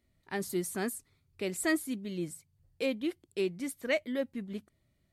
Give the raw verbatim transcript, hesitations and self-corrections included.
en ce sens qu'elle sensibilise, éduque et distrait le public.